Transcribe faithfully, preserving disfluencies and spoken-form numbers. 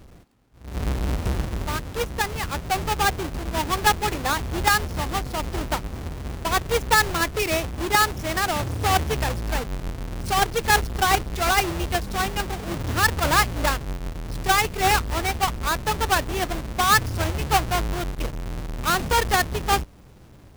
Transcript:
पाकिस्तानी आतंकवादी महंगा पड़ा ईरान सह शत्रुता। पाकिस्तान माटी रे ईरान सेनार सर्जिकल स्ट्राइक सर्जिकल स्ट्राइक चलाई निज सैन्य को उद्धार कला ईरान। स्ट्राइक रे अनेक आतंकवादी एवं पाक सैनिकों मृत्यु। आंतर्जातिक